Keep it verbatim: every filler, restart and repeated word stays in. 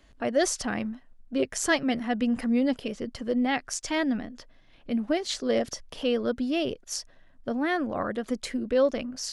By this time, the excitement had been communicated to the next tenement, in which lived Caleb Yates, the landlord of the two buildings.